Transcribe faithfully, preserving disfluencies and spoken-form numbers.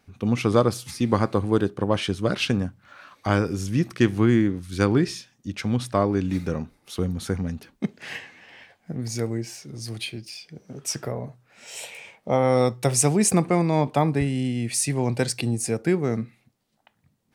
Тому що зараз всі багато говорять про ваші звершення, а звідки ви взялись і чому стали лідером в своєму сегменті? Взялись, звучить цікаво. Та взялись, напевно, там, де і всі волонтерські ініціативи.